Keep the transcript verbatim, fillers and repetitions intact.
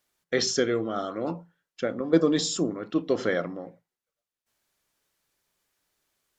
essere umano, cioè non vedo nessuno, è tutto fermo.